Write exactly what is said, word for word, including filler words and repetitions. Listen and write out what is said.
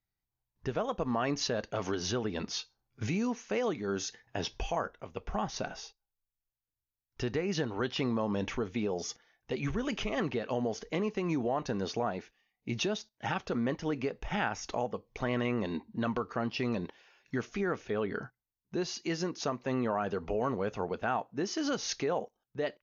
Develop a mindset of resilience. View failures as part of the process. Today's enriching moment reveals that you really can get almost anything you want in this life. You just have to mentally get past all the planning and number crunching and your fear of failure. This isn't something you're either born with or without. This is a skill that